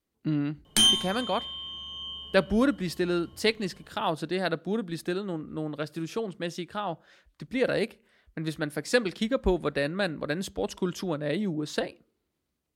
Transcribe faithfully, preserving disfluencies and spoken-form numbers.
Mm. Det kan man godt. Der burde blive stillet tekniske krav til det her. Der burde blive stillet nogle, nogle restitutionsmæssige krav. Det bliver der ikke. Men hvis man for eksempel kigger på, hvordan, man, hvordan sportskulturen er i U S A,